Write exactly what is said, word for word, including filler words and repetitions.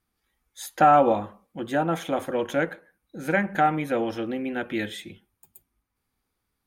"Stała, odziana w szlafroczek, z rękami założonymi na piersi."